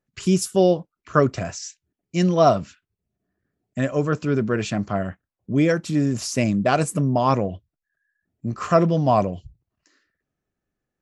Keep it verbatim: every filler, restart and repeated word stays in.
peaceful protests in love, and it overthrew the British Empire. We are to do the same. That is the model, incredible model.